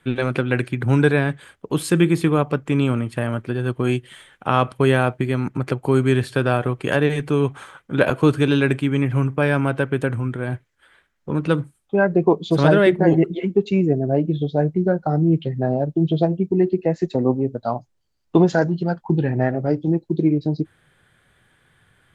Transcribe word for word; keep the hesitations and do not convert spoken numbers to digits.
मतलब लड़की ढूंढ रहे हैं, तो उससे भी किसी को आपत्ति नहीं होनी चाहिए। मतलब जैसे कोई आपको या आप ही के मतलब कोई भी रिश्तेदार हो कि अरे ये तो ल- खुद के लिए लड़की भी नहीं ढूंढ पाया, माता पिता ढूंढ रहे हैं, तो मतलब तो यार देखो, समझ रहे हो सोसाइटी एक का ये, वो। यही तो चीज है ना भाई, कि सोसाइटी का काम ही कहना है यार। तुम सोसाइटी को लेके कैसे चलोगे ये बताओ। तुम्हें शादी के बाद खुद रहना है ना भाई, तुम्हें खुद रिलेशनशिप